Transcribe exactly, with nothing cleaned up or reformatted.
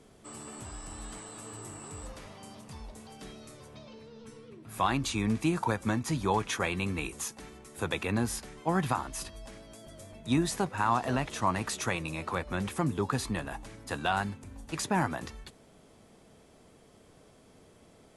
Fine-tune the equipment to your training needs, for beginners or advanced. Use the Power Electronics training equipment from Lucas Nülle to learn, experiment,